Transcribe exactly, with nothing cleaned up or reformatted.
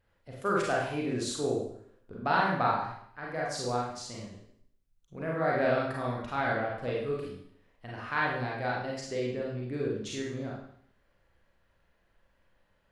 At first, I hated the school, but by and by, I got so I could stand it. Whenever I got uncommon tired, I played hooky, and the hiding I got next day done me good and cheered me up.